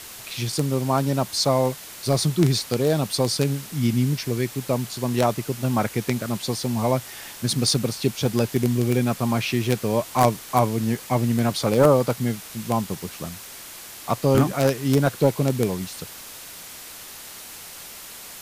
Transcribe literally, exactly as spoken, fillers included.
Takže jsem normálně napsal, vzal jsem tu historii a napsal jsem jinému člověku tam, co tam dělá tyko ten marketing a napsal jsem mu, hele, my jsme se prostě před lety domluvili na Tamaši, že to a, a, oni, a oni mi napsali, jo, jo, tak my vám to pošlem. A to no. A jinak to jako nebylo, víš co.